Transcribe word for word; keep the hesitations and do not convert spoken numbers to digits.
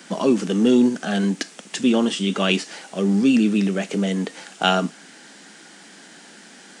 over the moon. And to be honest with you guys, I really, really recommend um,